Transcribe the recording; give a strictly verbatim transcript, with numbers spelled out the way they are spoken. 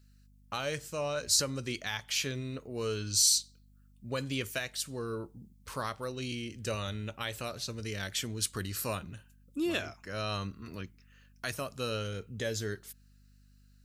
I thought some of the action was, when the effects were properly done, I thought some of the action was pretty fun. Yeah. Like, um, like I thought the desert